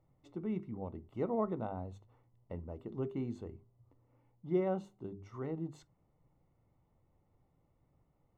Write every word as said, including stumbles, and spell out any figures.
to be if you want to get organized and make it look easy. Yes, the dreaded